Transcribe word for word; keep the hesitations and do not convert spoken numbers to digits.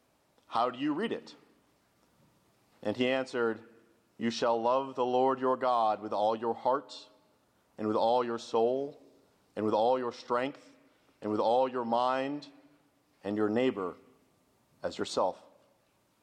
How do you read it?" And he answered, "You shall love the Lord your God with all your heart, and with all your soul, and with all your strength, and with all your mind, and your neighbor as yourself."